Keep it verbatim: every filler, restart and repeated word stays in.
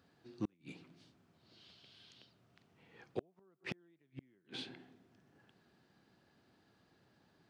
Lee. Over a period of years,